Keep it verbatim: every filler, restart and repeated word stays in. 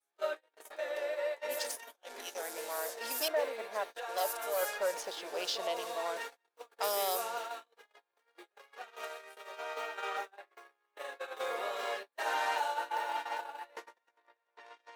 You just can't be there anymore. You may not even have love for a current situation anymore. Um,